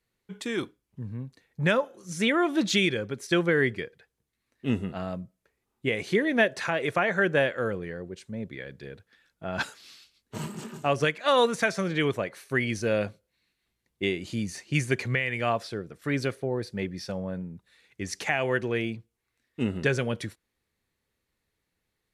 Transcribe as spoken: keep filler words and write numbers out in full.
too. Mm-hmm. No, zero Vegeta, but still very good. Mm-hmm. Um, yeah, hearing that, ti- if I heard that earlier, which maybe I did, uh, I was like, oh, this has something to do with like Frieza. It, he's he's the commanding officer of the Frieza Force. Maybe someone is cowardly, mm-hmm. doesn't want to